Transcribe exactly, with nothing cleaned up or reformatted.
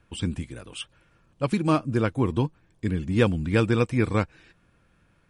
centígrados. La firma del acuerdo en el Día Mundial de la Tierra